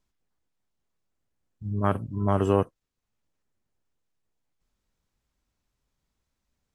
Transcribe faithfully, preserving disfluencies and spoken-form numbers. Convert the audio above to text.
Bunlar, bunlar zor.